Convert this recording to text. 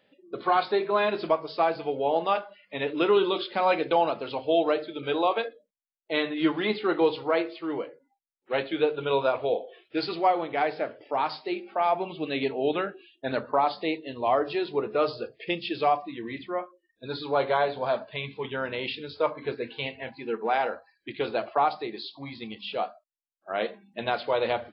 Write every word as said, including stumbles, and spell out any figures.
The prostate gland is about the size of a walnut, and it literally looks kind of like a donut. There's a hole right through the middle of it, and the urethra goes right through it, right through the, the middle of that hole. This is why when guys have prostate problems when they get older and their prostate enlarges, what it does is it pinches off the urethra, and this is why guys will have painful urination and stuff because they can't empty their bladder because that prostate is squeezing it shut, all right? And that's why they have to